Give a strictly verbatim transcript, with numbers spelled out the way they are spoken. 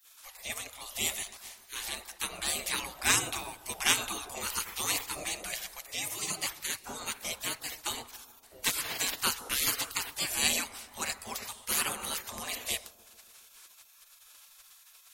motivo inclusive a gente também dialogando, cobrando algumas ações também do Executivo, e eu destaco uma aqui, que é a questão das listas presas que veio o recurso para o nosso município.